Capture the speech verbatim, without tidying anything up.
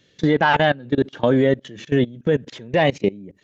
世界大战的这个条约只是一份停战协议，